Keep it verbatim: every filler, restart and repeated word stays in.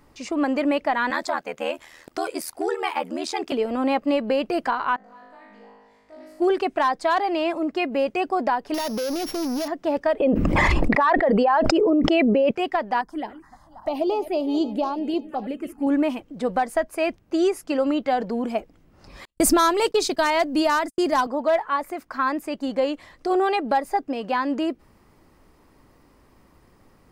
शिशु मंदिर में कराना चाहते थे, तो स्कूल में एडमिशन के लिए उन्होंने अपने बेटे का स्कूल के प्राचार्य ने उनके बेटे को दाखिला देने से यह कहकर इनकार कर दिया कि उनके बेटे का दाखिला पहले से ही ज्ञानदीप पब्लिक स्कूल में है, जो बरसत से तीस किलोमीटर दूर है। इस मामले की शिकायत बीआरसी राघोगढ़ आसिफ खान से की गई, तो उन्होंने बरसत में ज्ञानदीप